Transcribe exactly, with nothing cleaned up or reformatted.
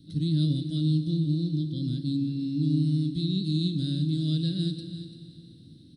كره وقلبه مطمئن بالإيمان ولكن